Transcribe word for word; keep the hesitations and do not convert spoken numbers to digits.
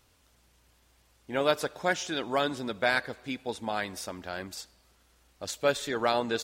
You know, that's a question that runs in the back of people's minds sometimes, especially around this